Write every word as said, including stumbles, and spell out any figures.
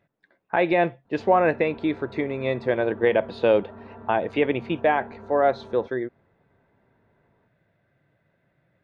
Hi again. Just wanted to thank you for tuning in to another great episode. Uh, if you have any feedback for us, feel free